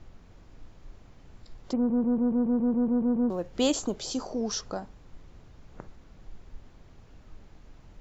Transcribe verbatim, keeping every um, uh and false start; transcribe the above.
песня психушка